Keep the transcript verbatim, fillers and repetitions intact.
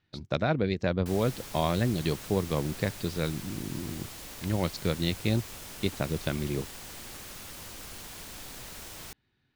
Tehát árbevételben volt a legnagyobb forgalmú kétezer-nyolc környékén kétszázötven millió.